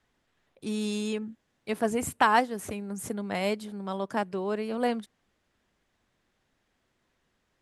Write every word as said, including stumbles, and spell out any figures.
E eu fazia estágio, assim, no ensino médio, numa locadora, e eu lembro